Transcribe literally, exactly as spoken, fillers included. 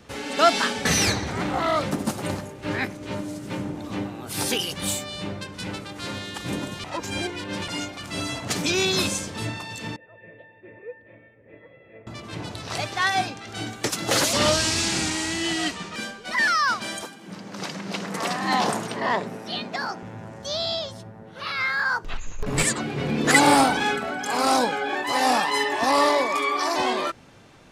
Opa! Cacete! Isso! Eita aí! Não! Sinto! Please! Help! Oh! Oh! Oh!